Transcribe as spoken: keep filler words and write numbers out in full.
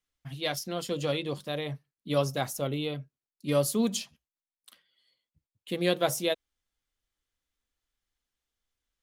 یسنا شجاعی دختر یازده ساله یاسوج که میاد وصیت